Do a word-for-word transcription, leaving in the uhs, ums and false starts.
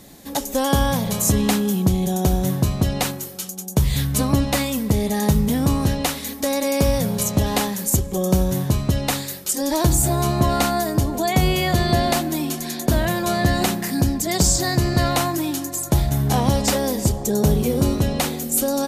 I thought I'd seen it all. Don't think that I knew that it was possible to love someone the way you love me. Learn what unconditional means. I just adored you, so